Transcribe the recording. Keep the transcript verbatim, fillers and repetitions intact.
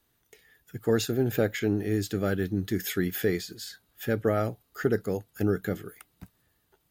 The course of infection is divided into three phases: febrile, critical, and recovery.